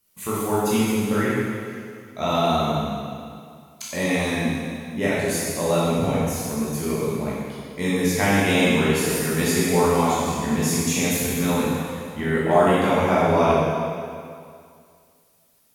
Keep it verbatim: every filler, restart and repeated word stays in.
for fourteenth and three. Um, and yeah, just eleven points from the two of them. Like in this kind of game where it's like you're missing Warren Washington, you're missing Chance McMillan, you already don't have a lot of